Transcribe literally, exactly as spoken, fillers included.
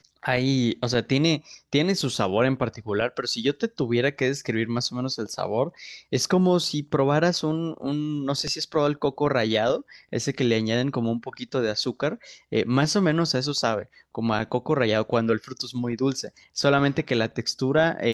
Ahí, o sea, tiene, tiene su sabor en particular, pero si yo te tuviera que describir más o menos el sabor, es como si probaras un, un, no sé si has probado el coco rallado, ese que le añaden como un poquito de azúcar, eh, más o menos a eso sabe, como a coco rallado cuando el fruto es muy dulce, solamente que la textura